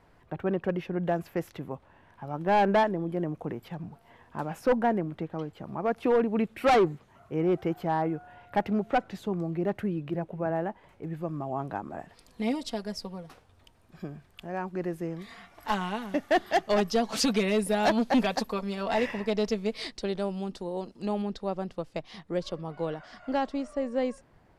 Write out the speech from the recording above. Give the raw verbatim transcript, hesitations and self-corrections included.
Katubone traditional dance festival. Abaganda ne mujja ne mukola ekyammwe. Abasoga ne muteekawo ekyammwe. Abakyoli buli tribe ereeta ekyayo. Kati mu practice omwongera tuyigira ku balala ebiva mu mawanga amalala. Naye okyagasobola? Ala nkugerezeemu. Ah, ojja kutugerezaamu nga tukomyewo. Ali ku Bukedde T V tulina omuntu n'omuntu w'abantu baffe Rachel Magola nga tuyisaiza